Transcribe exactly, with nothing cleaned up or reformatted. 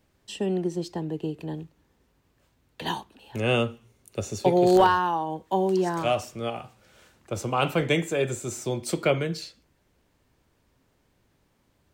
schönen Gesichtern begegnen. Glaub mir. Ja, das ist wirklich oh, so. Wow, oh ja. Das ist krass, ne? Dass du am Anfang denkst, ey, das ist so ein Zuckermensch.